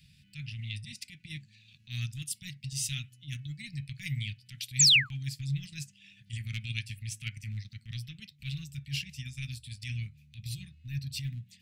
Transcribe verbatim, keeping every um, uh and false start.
Также у меня есть десять копеек, а двадцать пять, пятьдесят и одна гривны пока нет. Так что если у кого есть возможность, или вы работаете в местах, где можно такое раздобыть, пожалуйста, пишите, я с радостью сделаю обзор на эту тему.